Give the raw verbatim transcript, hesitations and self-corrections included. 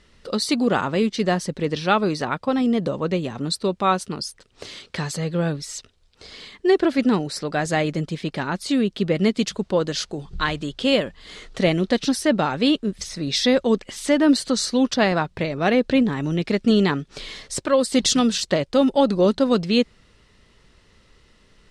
osiguravajući da se pridržavaju zakona i ne dovode javnost u opasnost, kazao je Groves. Neprofitna usluga za identifikaciju i kibernetičku podršku I D Care trenutačno se bavi s više od sedamsto slučajeva prevare pri najmu nekretnina, s prosječnom štetom od gotovo dvije